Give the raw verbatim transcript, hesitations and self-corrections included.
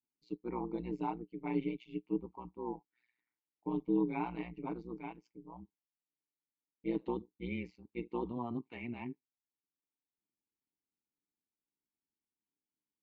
super organizado, que vai gente de tudo quanto, quanto lugar, né? De vários lugares que vão. E é todo isso, e todo ano tem, né?